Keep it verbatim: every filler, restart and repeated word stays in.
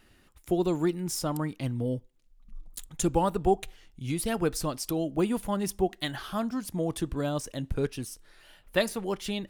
For the written summary and more. To buy the book, use our website store where you'll find this book and hundreds more to browse and purchase. Thanks for watching.